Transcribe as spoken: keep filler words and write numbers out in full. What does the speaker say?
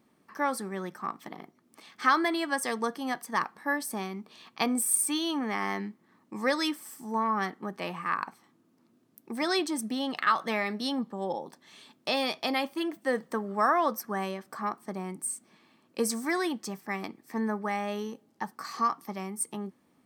That girl's really confident. How many of us are looking up to that person and seeing them really flaunt what they have? Really just being out there and being bold. And, and I think the, the world's way of confidence is really different from the way of confidence in